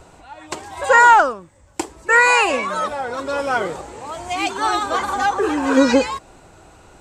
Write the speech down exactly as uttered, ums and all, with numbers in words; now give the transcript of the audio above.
Two, three.